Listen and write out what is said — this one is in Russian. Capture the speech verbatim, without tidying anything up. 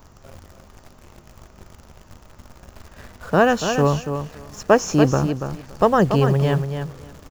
Хорошо, спасибо, помоги мне.